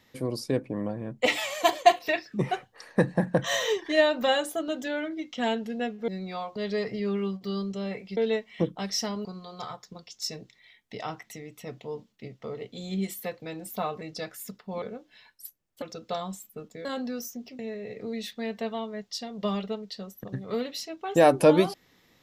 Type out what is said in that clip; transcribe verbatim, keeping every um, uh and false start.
Başvurusu yapayım ben ya. Ya ben sana diyorum ki kendine böyle yorgunları yorulduğunda böyle akşam yorgunluğunu atmak için bir aktivite bul. Bir böyle iyi hissetmeni sağlayacak sporu. Orada dans da diyor. Sen diyorsun ki "E, uyuşmaya devam edeceğim. Barda mı çalışsam? Öyle bir şey Ya yaparsan tabii daha ki